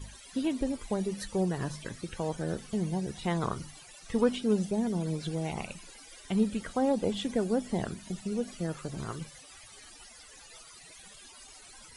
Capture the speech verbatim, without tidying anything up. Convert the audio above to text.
He had been appointed schoolmaster, he told her, in another town, to which he was then on his way, and he declared they should go with him, and he would care for them.